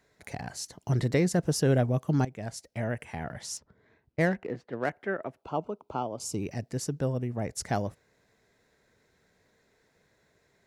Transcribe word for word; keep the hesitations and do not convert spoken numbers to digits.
Podcast. On today's episode, I welcome my guest, Eric Harris. Eric is Director of Public Policy at Disability Rights California.